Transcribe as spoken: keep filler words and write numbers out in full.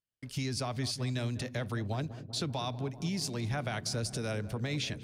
key is obviously known to everyone, so Bob would easily have access to that information.